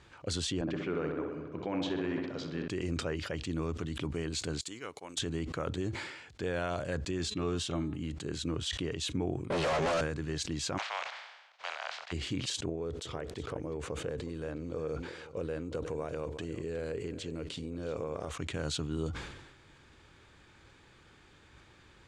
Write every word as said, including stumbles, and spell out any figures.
Og så siger han, at det flytter ikke noget. Og grunden til det ikke, altså det, det ændrer ikke rigtig noget på de globale statistikker, og grunden til, at det ikke gør det, det er, at det er sådan noget, som i, det er sådan noget, sker i små hjørner af det vestlige samfund. Det helt store træk, det kommer jo fra fattige lande, og, og lande, der er på vej op, det er Indien og Kina og Afrika og så videre.